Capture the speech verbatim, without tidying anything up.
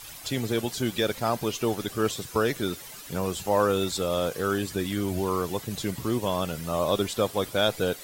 team was able to get accomplished over the Christmas break, is, you know, as far as uh, areas that you were looking to improve on and uh, other stuff like that that